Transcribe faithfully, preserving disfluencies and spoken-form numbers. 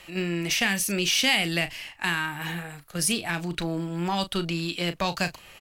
Mm, Charles Michel ha, così, ha avuto un moto di eh, poca